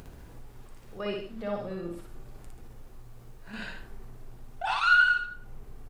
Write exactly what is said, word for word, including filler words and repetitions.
Wait, don't move.